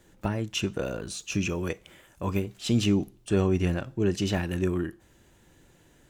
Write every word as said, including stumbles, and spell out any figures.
By Chivas 去酒味。OK， 星期五最后一天了，为了接下来的六日。